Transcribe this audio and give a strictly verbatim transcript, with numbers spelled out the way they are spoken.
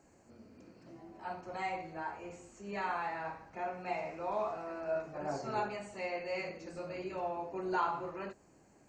Antonella e sia Carmelo eh, presso la mia sede, cioè dove io collaboro.